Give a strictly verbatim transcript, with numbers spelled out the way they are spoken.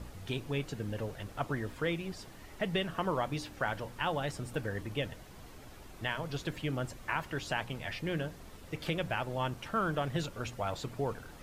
gateway to the Middle and Upper Euphrates, had been Hammurabi's fragile ally since the very beginning. Now, just a few months after sacking Eshnunna, the king of Babylon turned on his erstwhile supporter,